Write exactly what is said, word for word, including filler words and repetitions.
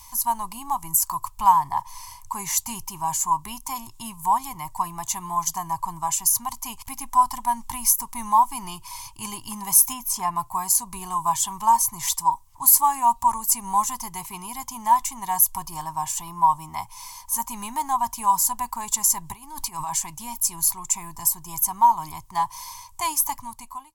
zvanog imovinskog plana koji štiti vašu obitelj i voljene kojima će možda nakon vaše smrti biti potreban pristup imovini ili investicijama koje su bile u vašem vlasništvu. U svojoj oporuci možete definirati način raspodjele vaše imovine, zatim imenovati osobe koje će se brinuti o vašoj djeci u slučaju da su djeca maloljetna, te istaknuti koliko